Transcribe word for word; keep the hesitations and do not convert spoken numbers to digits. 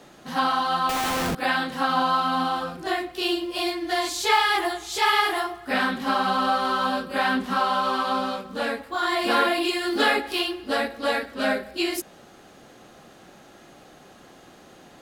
Groundhog, groundhog, lurking in the shadow, shadow. Groundhog, groundhog, lurk. Why are you lurking? Lurk, lurk, lurk. You